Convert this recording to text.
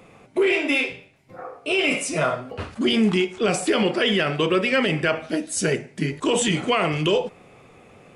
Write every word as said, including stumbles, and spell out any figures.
Quindi iniziamo. Quindi la stiamo tagliando praticamente a pezzetti, così quando